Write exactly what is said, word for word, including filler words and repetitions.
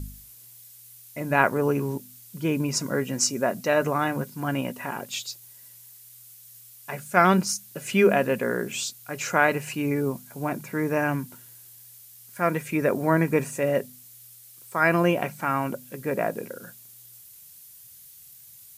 And that really gave me some urgency, that deadline with money attached. I found a few editors. I tried a few. I went through them, found a few that weren't a good fit. Finally, I found a good editor.